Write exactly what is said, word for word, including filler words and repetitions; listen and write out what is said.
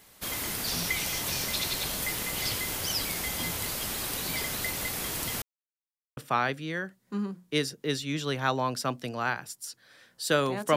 Five year mm-hmm. is is usually how long something lasts. So yeah, from